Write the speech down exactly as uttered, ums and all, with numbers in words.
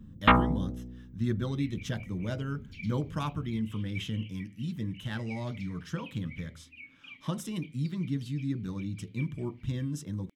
every month, the ability to check the weather, know property information, and even catalog your trail cam pics, HuntStand even gives you the ability to import pins and locations